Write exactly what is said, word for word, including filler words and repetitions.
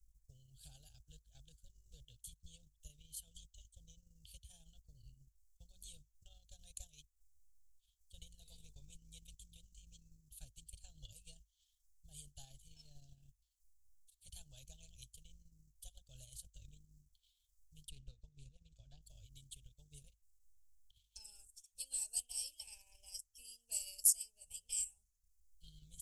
cũng khá là áp lực áp lực hơn bữa trước ít nhiều, tại vì sau dịch ấy, cho nên khách hàng nó cũng không có nhiều, nó càng ngày càng ít, cho nên là công việc của mình nhân viên kinh doanh thì mình phải tìm khách hàng mới kìa, mà hiện tại thì uh, khách hàng mới càng ngày càng ít, cho nên chắc là có lẽ sắp tới mình mình chuyển đổi công việc ấy, mình có đang có ý định chuyển đổi công việc ấy. Ờ, nhưng mà bên đấy là là chuyên về sale về mảng nào? Ừ, mình